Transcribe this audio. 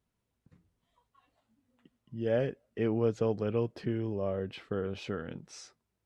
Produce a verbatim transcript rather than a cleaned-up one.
Yet it was a little too large for assurance.